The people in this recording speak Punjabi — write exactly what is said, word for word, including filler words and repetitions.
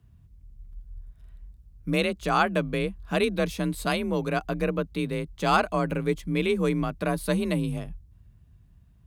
ਮੇਰੇ ਚਾਰ ਡੱਬੇ ਹਰੀ ਦਰਸ਼ਨ ਸਾਈਂ ਮੋਗਰਾ ਅਗਰਬੱਤੀ ਦੇ ਚਾਰ ਆਰਡਰ ਵਿੱਚ ਮਿਲੀ ਹੋਈ ਮਾਤਰਾ ਸਹੀ ਨਹੀਂ ਹੈ।